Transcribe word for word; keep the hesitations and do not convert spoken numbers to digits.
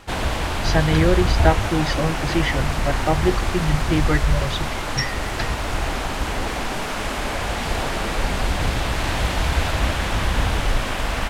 Saneyori stuck to his own position, but public opinion favored Morosuke.